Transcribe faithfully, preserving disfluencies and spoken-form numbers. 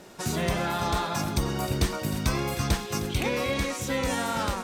será? ¿Qué será?